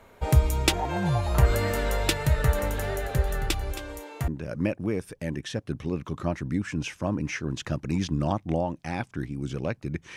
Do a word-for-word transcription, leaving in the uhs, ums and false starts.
And, uh, met with and accepted political contributions from insurance companies not long after he was elected.